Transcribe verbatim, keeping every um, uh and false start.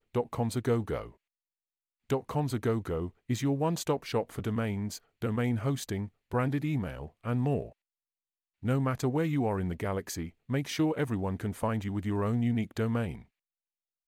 .com's a go-go. .com's a go-go is your one-stop shop for domains, domain hosting, branded email, and more. No matter where you are in the galaxy, make sure everyone can find you with your own unique domain.